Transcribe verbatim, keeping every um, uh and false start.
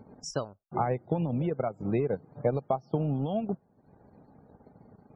A economia brasileira, ela passou um longo